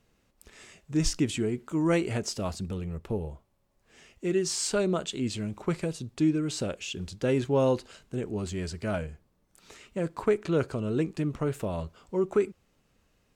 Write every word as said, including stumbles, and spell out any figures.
This gives you a great head start in building rapport. It is so much easier and quicker to do the research in today's world than it was years ago. You know, a quick look on a LinkedIn profile or a quick